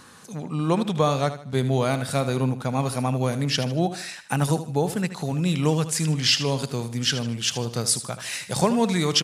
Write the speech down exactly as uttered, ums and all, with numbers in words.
לא מדובר רק במרואיין אחד, היו לנו כמה וכמה מרואיינים שאמרו, אנחנו באופן עקרוני לא רצינו לשלוח את העובדים שלנו לשחוט התעסוקה. יכול מאוד להיות ש...